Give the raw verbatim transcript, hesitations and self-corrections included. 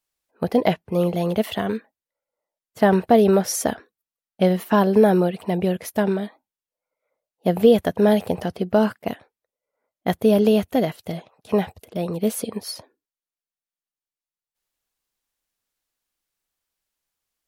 mot en öppning längre fram. Trampar i mossa över fallna mörkna björkstammar. Jag vet att marken tar tillbaka. Att det jag letar efter knappt längre syns.